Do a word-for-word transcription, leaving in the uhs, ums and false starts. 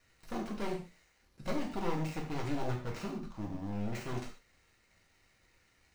Są tutaj pytanie, które mi się pojawiło na początku, myśląc,